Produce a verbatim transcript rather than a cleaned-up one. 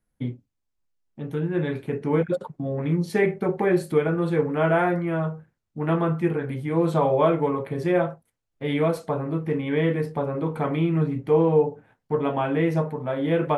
Sí. Entonces, en el que tú eras como un insecto, pues tú eras, no sé, una araña, una mantis religiosa o algo, lo que sea, e ibas pasándote niveles, pasando caminos y todo, por la maleza, por la hierba,